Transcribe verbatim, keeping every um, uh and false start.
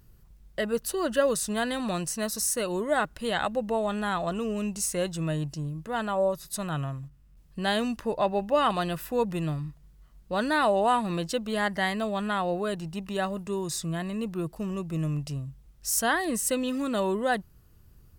Ebetu odwa wosunyane mmɔntene so sɛ owura pe a abobɔ wɔn a ɔne wɔn di saa adwuma yi din bra na wɔtoto na no. Na mpo ɔbobɔ amanyɔfo binom, wɔn a wɔwɔ ahomegyebea dan ne wɔn a wɔwɔ adidibea ahodoɔ wosunyane ne brekum no binom din. Saa nsɛm yi hu na owura